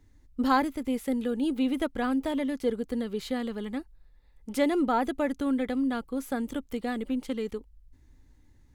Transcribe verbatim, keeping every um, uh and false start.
భారతదేశంలోని వివిధ ప్రాంతాలలో జరుగుతున్న విషయాల వలన జనం బాధపడుతూండటం నాకు సంతృప్తిగా అనిపించలేదు.